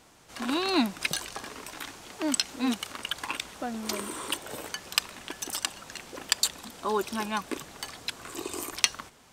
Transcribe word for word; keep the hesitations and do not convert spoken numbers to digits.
Hmm. Hmm. Hmm. Ồ, chân nha.